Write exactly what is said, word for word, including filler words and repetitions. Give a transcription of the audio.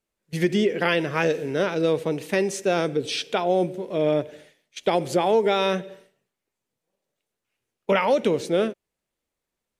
wie wir die reinhalten. Ne? Also von Fenster bis Staub, äh, Staubsauger oder Autos. Ne?